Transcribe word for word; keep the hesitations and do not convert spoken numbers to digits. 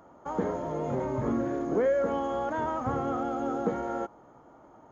We're on